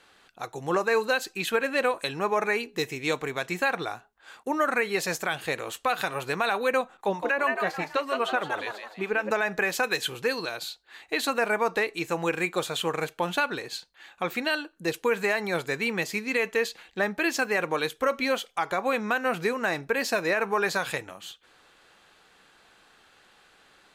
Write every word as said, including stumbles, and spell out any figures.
Acumuló deudas y su heredero, el nuevo rey, decidió privatizarla. Unos reyes extranjeros, pájaros de mal agüero, compraron, compraron casi, casi todos, todos los árboles, árboles, librando a la empresa de sus deudas. Eso de rebote hizo muy ricos a sus responsables. Al final, después de años de dimes y diretes, la empresa de árboles propios acabó en manos de una empresa de árboles ajenos.